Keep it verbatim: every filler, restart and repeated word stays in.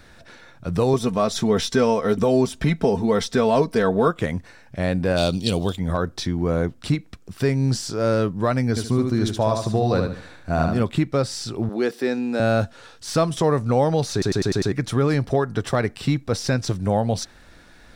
those of us who are still, or those people who are still out there working and, um, you know, working hard to uh, keep things uh, running as, as smoothly, smoothly as, as possible, possible and, um, you know, keep us within uh, some sort of normalcy. It's really important to try to keep a sense of normalcy